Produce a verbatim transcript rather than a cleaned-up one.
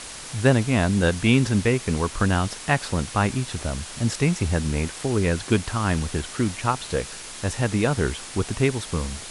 Then again, the beans and bacon were pronounced excellent by each of them, and Stacy had made fully as good time with his crude chopsticks as had the others with the tablespoons.